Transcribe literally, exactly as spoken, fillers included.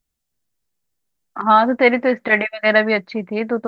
हाँ तो तेरी तो स्टडी वगैरह भी अच्छी थी तो